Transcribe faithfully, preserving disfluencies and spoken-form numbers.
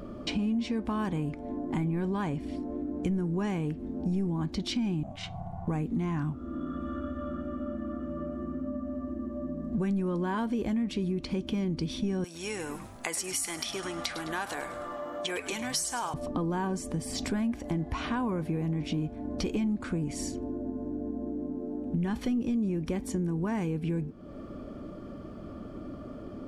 Change your body and your life in the way you want to change right now. When you allow the energy you take in to heal you as you send healing to another, your inner self allows the strength and power of your energy to increase. Nothing in you gets in the way of your